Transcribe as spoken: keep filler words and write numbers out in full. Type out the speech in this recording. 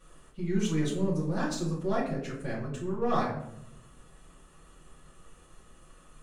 He usually is one of the last of the flycatcher family to arrive.